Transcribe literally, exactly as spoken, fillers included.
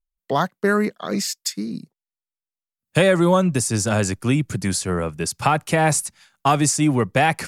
blackberry iced tea. Hey everyone, this is Isaac Lee, producer of this podcast. Obviously, we're back